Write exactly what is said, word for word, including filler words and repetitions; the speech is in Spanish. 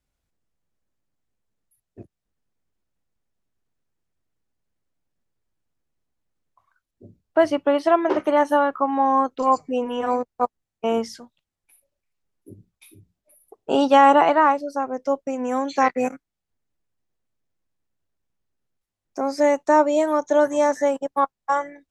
Pues sí, pero yo solamente quería saber cómo tu opinión sobre eso. Y ya era, era eso, saber tu opinión, está bien. Entonces, está bien, otro día seguimos hablando.